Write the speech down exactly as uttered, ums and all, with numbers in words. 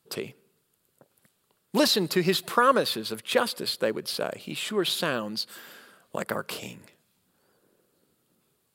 Listen to his promises of justice, they would say. He sure sounds like our king.